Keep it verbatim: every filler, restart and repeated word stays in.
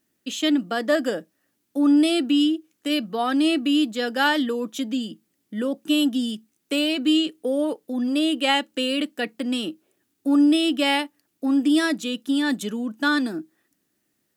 station बधग उन्ने भी ते बौह्ने बी जगह लोड़चदी लोकें गी ते भी ओह् उन्ने गै पेड़ कट्टने उन्ने गै उं'दियां जेह्कियां जरूरतां न